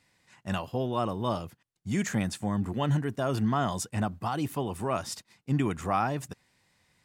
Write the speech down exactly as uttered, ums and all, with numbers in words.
and a whole lot of love, you transformed one hundred thousand miles and a body full of rust into a drive that